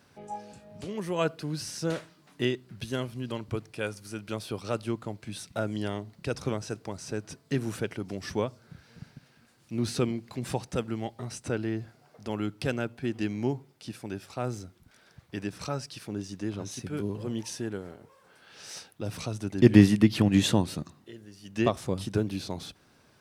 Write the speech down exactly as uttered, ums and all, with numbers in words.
Bonjour à tous et bienvenue dans le podcast. Vous êtes bien sur Radio Campus Amiens quatre-vingt-sept point sept et vous faites le bon choix. Nous sommes confortablement installés dans le canapé des mots qui font des phrases et des phrases qui font des idées. J'ai un ah, petit peu beau. remixé le, la phrase de début. Et des idées qui ont du sens. Et des idées Parfois. qui donnent du sens.